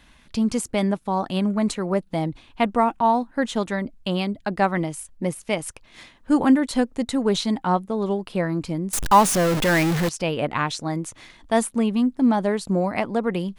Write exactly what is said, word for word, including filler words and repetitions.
To spend the fall and winter with them had brought all her children and a governess, Miss Fisk, who undertook the tuition of the little Carringtons also during her stay at Ashlands, thus leaving the mothers more at liberty